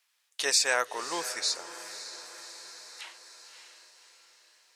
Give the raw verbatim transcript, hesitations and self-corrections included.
και σε ακολούθησα.